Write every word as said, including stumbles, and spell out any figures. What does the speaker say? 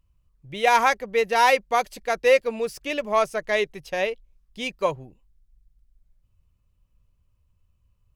बियाहक बेजाय पक्ष कतेक मुश्किल भऽ सकैत छै की कहू।